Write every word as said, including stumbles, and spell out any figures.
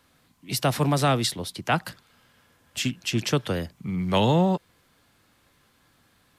istá forma závislosti, tak? Či, či čo to je? No,